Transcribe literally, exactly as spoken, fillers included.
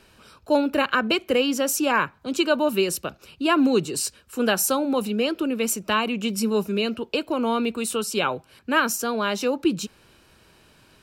Contra a B três S A, antiga Bovespa, e a Moody's, Fundação Movimento Universitário de Desenvolvimento Econômico e Social. Na ação, a AGU pediu